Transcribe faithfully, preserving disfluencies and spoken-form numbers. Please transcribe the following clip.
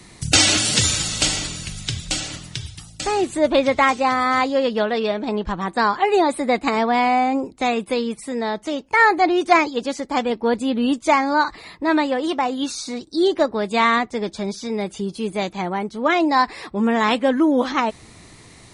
再一次陪着大家，悠悠游乐园陪你跑跑造二零二四的台湾，在这一次呢最大的旅展，也就是台北国际旅展了。那么有一百一十一个国家这个城市呢齐聚在台湾之外呢，我们来个陆海